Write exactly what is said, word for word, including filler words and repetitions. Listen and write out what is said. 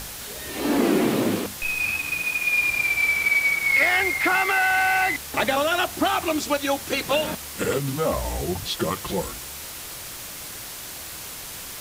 Incoming! I got a lot of problems with you people. And now, Scott Clark.